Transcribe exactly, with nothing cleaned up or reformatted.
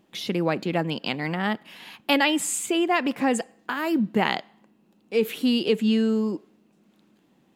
shitty white dude on the internet. And I say that because I bet if he, if you